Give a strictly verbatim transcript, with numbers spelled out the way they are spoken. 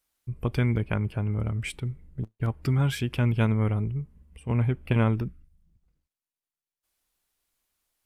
Pateni de kendi kendime öğrenmiştim. Yaptığım her şeyi kendi kendime öğrendim. Sonra hep genelde